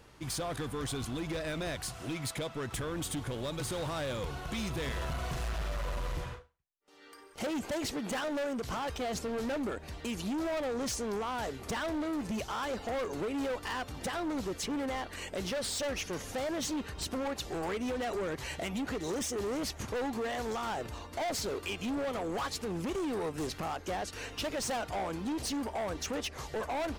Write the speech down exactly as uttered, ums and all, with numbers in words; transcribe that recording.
League Soccer versus Liga M X. Leagues Cup returns to Columbus, Ohio. Be there. Hey, thanks for downloading the podcast, and remember, if you want to listen live, download the iHeartRadio app, download the TuneIn app, and just search for Fantasy Sports Radio Network, and you can listen to this program live. Also, if you want to watch the video of this podcast, check us out on YouTube, on Twitch, or on